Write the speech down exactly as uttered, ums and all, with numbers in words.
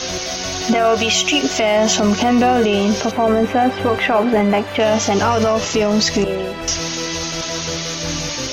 There will be street fairs from Campbell Lane, performances, workshops and lectures, and outdoor film screenings.